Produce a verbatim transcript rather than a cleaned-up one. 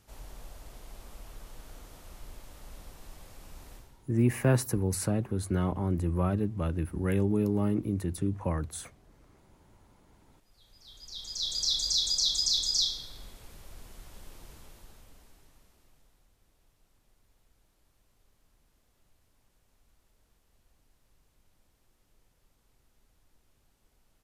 The festival site was now undivided by the railway line into two parts.